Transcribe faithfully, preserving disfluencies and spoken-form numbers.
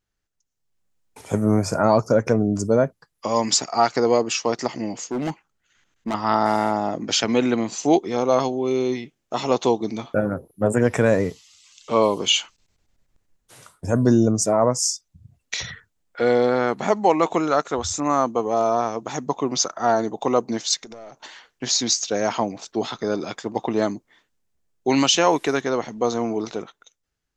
تحب المسقعة أكتر أكلة بالنسبة لك؟ اه، مسقعة كده بقى بشوية لحمة مفرومة مع بشاميل من فوق، يا لهوي احلى طاجن ده. لا مزاجك رايق. اه يا باشا. بتحب المسقعة بس؟ أه بحب والله كل الاكل، بس انا ببقى بحب اكل مسقعة، يعني باكلها بنفسي كده، نفسي مستريحة ومفتوحة كده، الاكل باكل ياما. والمشاوي كده كده بحبها زي ما قلت لك.